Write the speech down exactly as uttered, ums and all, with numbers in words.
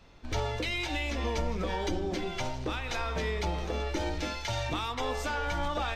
Y ninguno baila bien. Vamos a bailar.